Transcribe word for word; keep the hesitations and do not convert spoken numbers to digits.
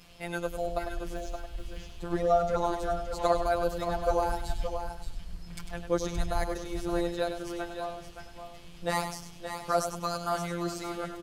Into the full back position. To relaunch, relaunch. Start by lifting up the latch. And pushing it back to easily eject the spin. Next, press the button on your receiver.